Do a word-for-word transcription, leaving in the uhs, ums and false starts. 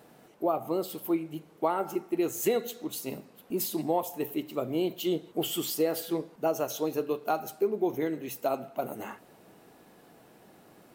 O avanço foi de quase trezentos por cento. Isso mostra efetivamente o sucesso das ações adotadas pelo governo do Estado do Paraná.